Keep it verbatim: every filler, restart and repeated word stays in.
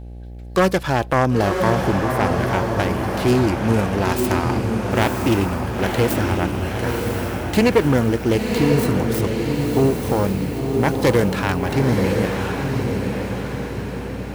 ก็จะพาต้อมแล้วก็คุณผู้ฟังนะครับไปที่เมืองลาซาลรัฐอิลลินอยส์ประเทศสหรัฐอเมริกาที่นี่เป็นเมืองเล็กๆที่สงบสุขผู้คนมักจะเดินทางมาที่เมืองนี้เนี่ย